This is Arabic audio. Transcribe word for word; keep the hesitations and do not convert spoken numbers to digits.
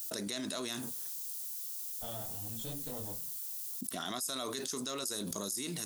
جامد قوي يعني. اه انا شايف كده برضه. يعني مثلا لو جيت تشوف دولة زي البرازيل